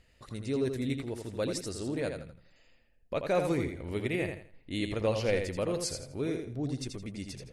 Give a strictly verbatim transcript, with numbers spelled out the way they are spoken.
не делает великого футболиста заурядным. Пока вы в игре и продолжаете бороться, вы будете победителем.